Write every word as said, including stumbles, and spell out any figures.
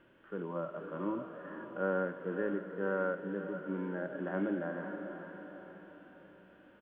والقانون. آه كذلك آه لابد من العمل على